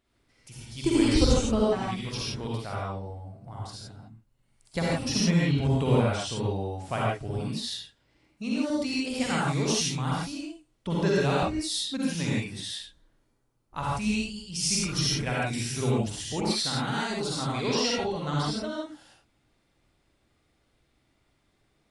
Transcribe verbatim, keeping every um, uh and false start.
τη δική του προσωπικότητα ο Άμστερνταμ. Και αυτό που σημαίνει λοιπόν τώρα στο Five Points είναι ότι έχει αναβιώσει η μάχη των Dead Rapids με τους Natives. Αυτή η σύγκρουση επικρατεί στους δρόμους της πόλης ξανά έχοντας αναβιώσει από τον Άμστερνταμ